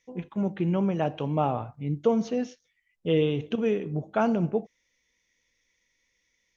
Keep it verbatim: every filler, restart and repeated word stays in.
es como que no me la tomaba. Entonces, eh, estuve buscando un poco